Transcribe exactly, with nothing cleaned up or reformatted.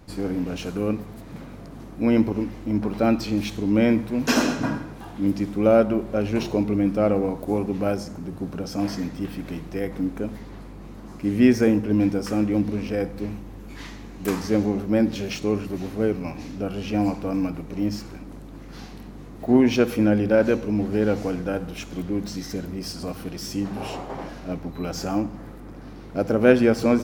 senhor Embaixador, um importante instrumento intitulado Ajuste Complementar ao Acordo Básico de Cooperação Científica e Técnica, que visa a implementação de um projeto de desenvolvimento de gestores do governo da região autónoma do Príncipe, cuja finalidade é promover a qualidade dos produtos e serviços oferecidos à população, através de ações